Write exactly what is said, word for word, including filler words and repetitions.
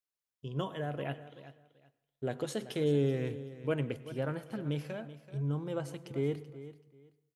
Y no, era real. La cosa es que, bueno, investigaron esta almeja y no me vas a creer.